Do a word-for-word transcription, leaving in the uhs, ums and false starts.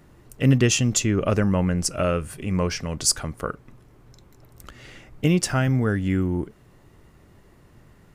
in addition to other moments of emotional discomfort. Anytime where you